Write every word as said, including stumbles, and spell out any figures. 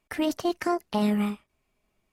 Critical error.